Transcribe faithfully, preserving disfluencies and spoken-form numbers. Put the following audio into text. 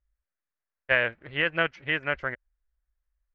Okay, he has no he has no trigger.